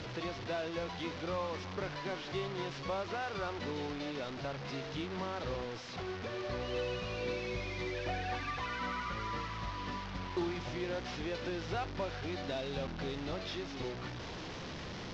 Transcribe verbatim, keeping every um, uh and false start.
Треск далеких гроз, прохождение с позаранку и Антарктики мороз. У эфира цвет и запах, и далекой ночи звук.